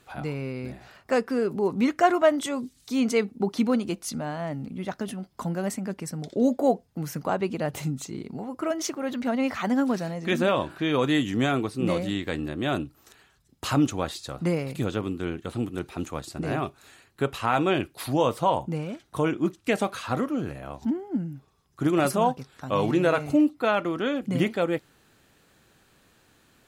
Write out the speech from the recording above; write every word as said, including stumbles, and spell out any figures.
봐요. 네. 네. 그러니까 그 뭐 밀가루 반죽이 이제 뭐 기본이겠지만 약간 좀 건강을 생각해서 뭐 오곡 무슨 꽈배기라든지 뭐 그런 식으로 좀 변형이 가능한 거잖아요. 지금. 그래서요. 그 어디에 유명한 것은 네. 어디가 있냐면 밤 좋아하시죠. 네. 특히 여자분들, 여성분들 밤 좋아하시잖아요. 네. 그 밤을 구워서 네. 그걸 으깨서 가루를 내요. 음, 그리고 나서 어, 우리나라 콩가루를 네. 밀가루에